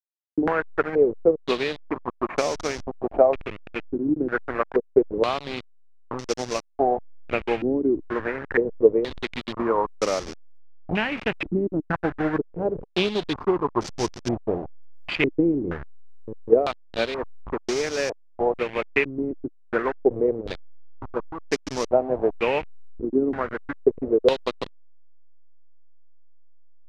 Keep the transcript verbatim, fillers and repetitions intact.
Moje vsem slovenskim poslušalkam in poslušalcem veselime, da sem lahko spet z vami, da bom lahko nagovoril Slovenke in Slovence, ki živijo v Avstraliji. Naj začnemo ta pogovor kar eno besedo, gospod Mikel. Čebele. Ja, res, čebele bodo v tem mesecu zelo pomembne. Za tiste, ki morda ne vedo, oziroma za tiste, ki vedo, pa so